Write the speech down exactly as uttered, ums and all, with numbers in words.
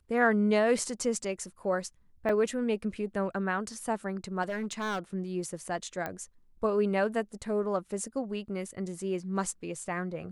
There are no statistics, of course, by which we may compute the amount of suffering to mother and child from the use of such drugs, but we know that the total of physical weakness and disease must be astounding.